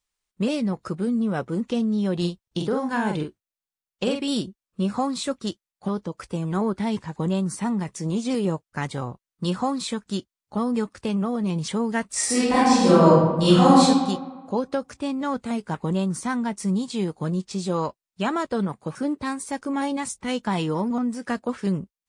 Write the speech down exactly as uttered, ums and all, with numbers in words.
名の区分には文献により異同がある。エービー、日本書紀、皇徳天皇大化ごねんさんがつにじゅうよっか上、日本書紀、皇玉天皇年正月ついたち上、日本書紀、皇徳天皇大化ごねんさんがつにじゅうごにち上、大和の古墳探索マイナス大会黄金塚古墳、